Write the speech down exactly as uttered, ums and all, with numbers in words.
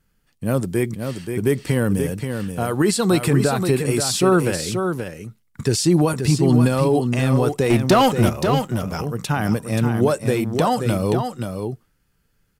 You know, the big, you know, the big, the big pyramid, the big pyramid. Uh, recently, uh, conducted recently conducted a survey, a survey to see what to people see what know people and what they, and don't, what they know don't know about retirement, about retirement and what and they, what don't, they know don't know